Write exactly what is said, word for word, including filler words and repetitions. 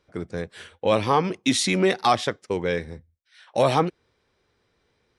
कृत है और हम इसी में आसक्त हो गए हैं और हम